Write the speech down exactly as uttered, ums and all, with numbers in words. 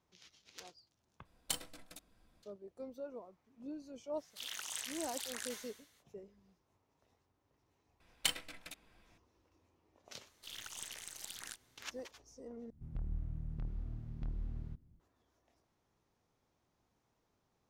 Mince. Ouais, mais comme ça, j'aurai plus de chance. Voilà, c'est... c'est, c'est... C'est... c'est...